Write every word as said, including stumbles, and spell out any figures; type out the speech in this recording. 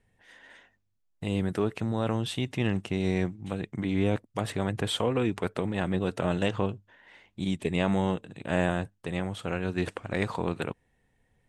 Eh, me tuve que mudar a un sitio en el que ba- vivía básicamente solo y pues todos mis amigos estaban lejos y teníamos, eh, teníamos horarios disparejos, de lo